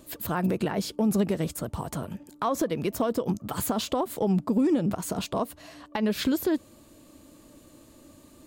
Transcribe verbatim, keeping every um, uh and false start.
Fragen wir gleich unsere Gerichtsreporterin. Außerdem geht es heute um Wasserstoff, um grünen Wasserstoff. Eine Schlüssel